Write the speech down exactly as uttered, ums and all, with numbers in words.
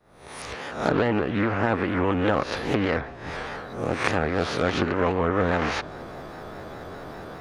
And then you have your nut here. Okay, that's actually the wrong way around.